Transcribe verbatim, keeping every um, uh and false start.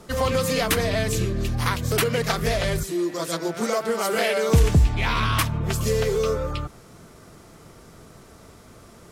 If I don't see a bet you, ah, so don't make a bet you, cause I go pull up in my red hood. Yeah, we stay up.